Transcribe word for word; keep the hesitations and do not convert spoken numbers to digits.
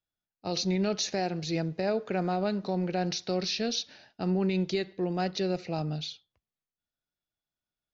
Els ninots ferms i en peu cremaven com grans torxes amb un inquiet plomatge de flames.